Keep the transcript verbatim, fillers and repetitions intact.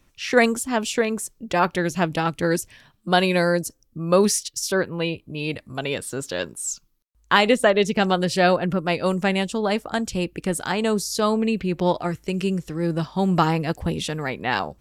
Shrinks have shrinks, doctors have doctors, money nerds most certainly need money assistance. I decided to come on the show and put my own financial life on tape because I know so many people are thinking through the home buying equation right now.